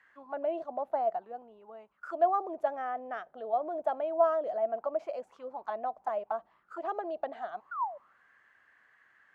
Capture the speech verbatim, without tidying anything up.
มันไม่มีคำว่าแฟร์กับเรื่องนี้เว้ยคือไม่ว่ามึงจะงานหนักหรือว่ามึงจะไม่ว่างหรืออะไรมันก็ไม่ใช่ excuse ของการนอกใจปะคือถ้ามันมีปัญหา